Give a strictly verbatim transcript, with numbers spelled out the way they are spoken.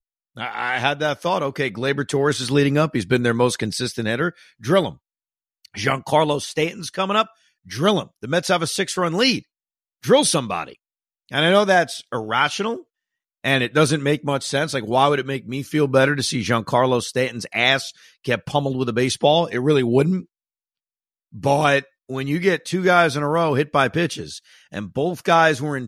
I, I had that thought. Okay, Gleyber Torres is leading up. He's been their most consistent hitter. Drill him. Giancarlo Stanton's coming up. Drill him. The Mets have a six-run lead. Drill somebody. And I know that's irrational, and it doesn't make much sense. Like, why would it make me feel better to see Giancarlo Stanton's ass get pummeled with a baseball? It really wouldn't. But when you get two guys in a row hit by pitches, and both guys were in